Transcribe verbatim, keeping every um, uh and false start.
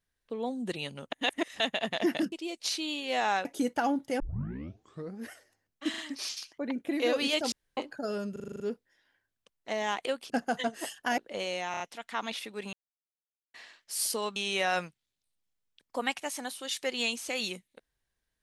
Londrino. Queria te. ah, Aqui tá um tempo. Por incrível Eu que ia te. estamos tocando. é, eu queria Ai, é, trocar umas figurinhas sobre ah, como é que tá sendo a sua experiência aí.